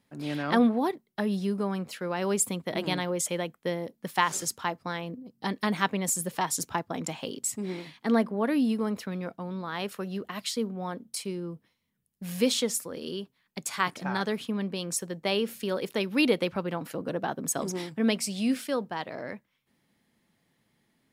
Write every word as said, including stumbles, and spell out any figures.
you know? And what are you going through? I always think that, again, mm-hmm. I always say like the the fastest pipeline, un- unhappiness is the fastest pipeline to hate. Mm-hmm. And like, what are you going through in your own life where you actually want to viciously attack, attack another human being so that they feel, if they read it, they probably don't feel good about themselves, mm-hmm. but it makes you feel better